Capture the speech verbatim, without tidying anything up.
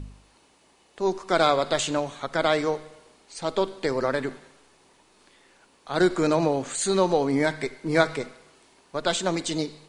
遠くから私の計らいを悟っておられる。歩くのも伏すのも見分け、見分け、私の道に